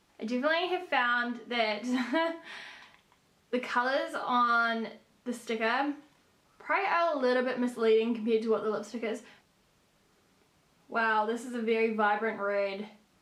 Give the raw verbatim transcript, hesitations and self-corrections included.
I definitely have found that the colours on the sticker probably are a little bit misleading compared to what the lipstick is. Wow, this is a very vibrant red.